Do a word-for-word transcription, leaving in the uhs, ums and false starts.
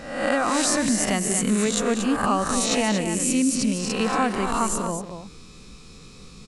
There are circumstances in which what you call Christianity seems to me to be hardly possible.